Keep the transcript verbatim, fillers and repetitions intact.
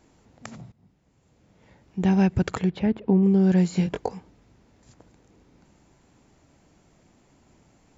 давай подключать умную розетку